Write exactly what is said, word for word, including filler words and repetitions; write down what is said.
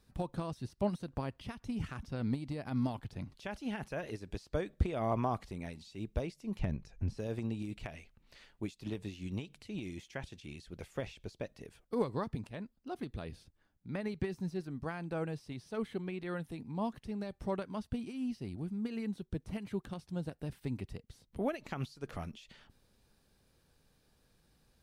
Podcast is sponsored by Chatty Hatter Media and Marketing. Chatty Hatter is a bespoke P R marketing agency based in Kent and serving the U K, which delivers unique-to-you strategies with a fresh perspective. Oh, I grew up in Kent. Lovely place. Many businesses and brand owners see social media and think marketing their product must be easy, with millions of potential customers at their fingertips. But when it comes to the crunch,